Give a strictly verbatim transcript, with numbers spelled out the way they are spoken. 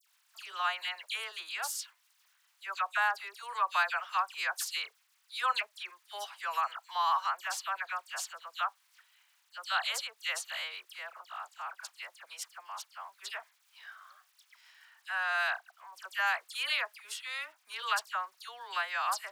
irakilainen Elias, joka päätyy turvapaikanhakijaksi jonnekin Pohjolan maahan. Tässä ainakaan tästä tota, tota esitteestä ei kerrota tarkasti, että mistä maasta on kyse. Öö, mutta tämä kirja kysyy, millaista on tulla ja asettua